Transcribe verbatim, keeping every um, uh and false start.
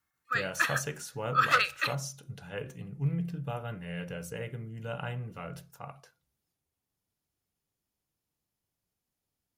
Der Sussex Wildlife Trust unterhält in unmittelbarer Nähe der Sägemühle einen Waldpfad.